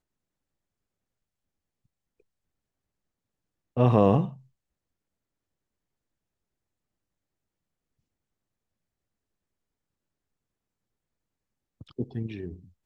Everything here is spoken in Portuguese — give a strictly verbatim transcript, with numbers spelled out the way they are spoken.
Aham. Entendi.